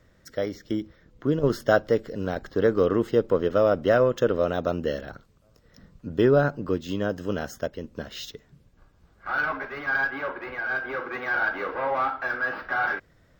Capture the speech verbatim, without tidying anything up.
Biskajskiej płynął statek, na którego rufie powiewała biało-czerwona bandera. Była godzina dwunasta piętnaście. Halo, Gdynia Radio, Gdynia Radio, Gdynia Radio, woła M S K.